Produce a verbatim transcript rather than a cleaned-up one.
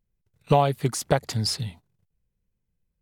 Life expectancy.